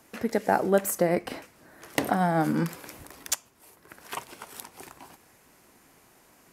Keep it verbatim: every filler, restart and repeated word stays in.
Picked up that lipstick. Um,